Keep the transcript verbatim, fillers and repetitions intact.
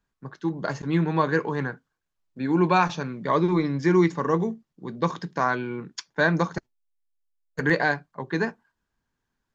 مكتوب اساميهم هما غرقوا هنا. بيقولوا بقى عشان بيقعدوا ينزلوا يتفرجوا، والضغط بتاع ال- فاهم، ضغط الرئه او كده،